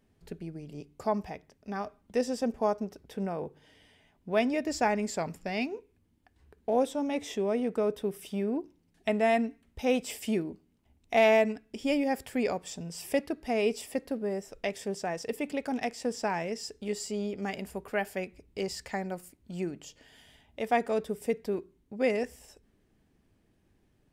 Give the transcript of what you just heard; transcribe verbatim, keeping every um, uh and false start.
to be really compact. Now, this is important to know. When you're designing something, also make sure you go to View and then Page View. And here you have three options: fit to page, fit to width, actual size. If you click on actual size, you see my infographic is kind of huge. If I go to fit to width,